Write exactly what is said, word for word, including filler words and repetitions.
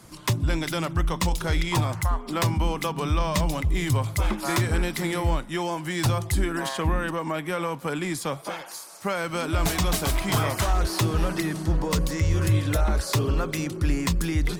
Longer than a brick of cocaine. Lambo double R, I want either. They get anything you want, you want Visa. Too rich to worry about my girl or police. Private lamb, we got tequila. My fuck so, no they put body, you relax so. No be play, play, do